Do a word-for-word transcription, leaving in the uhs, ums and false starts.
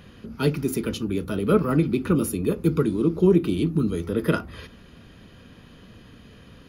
ஐக்கிய தேசிய கட்சியினுடைய தலைவர் ரணில் விக்ரமசிங்கே இப்படி ஒரு கோரிக்கையை முன்வைத்திருக்கிறார்.